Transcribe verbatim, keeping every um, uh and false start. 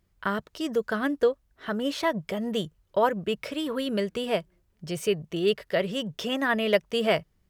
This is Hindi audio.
आपकी दुकान तो हमेशा गंदी और बिखरी हुई मिलती है जिसे देख कर ही घिन आने लगती है।